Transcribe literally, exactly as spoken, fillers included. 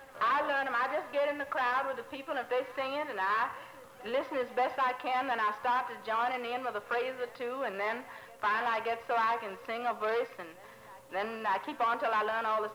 I learn them. I just get in the crowd with the people, and if they sing it, and I listen as best I can, then I start to joining in with a phrase or two, and then finally I get so I can sing a verse, and then I keep on till I learn all the